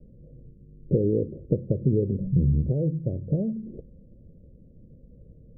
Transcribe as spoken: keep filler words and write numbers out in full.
To je v podstate jedno. Mm-hmm. Tá je taká,